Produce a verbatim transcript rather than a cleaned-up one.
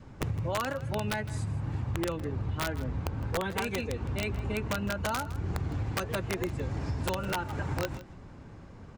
और वो मैच ये हो गए, हार गए। एक, एक, एक एक बंदा था पत्थर के पीछे जोन लास्ट